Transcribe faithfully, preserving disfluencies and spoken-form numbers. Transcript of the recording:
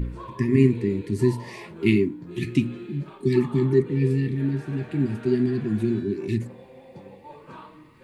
Exactamente. Entonces, eh, ¿a ti cuál, cuál de todas esas ramas es la que más te llama la atención? Eh,